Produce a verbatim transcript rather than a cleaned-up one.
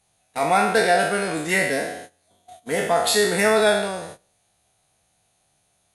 Tamanta ගැලපෙන විදියට මේ පක්ෂය මෙහෙව ගන්න ඕනේ.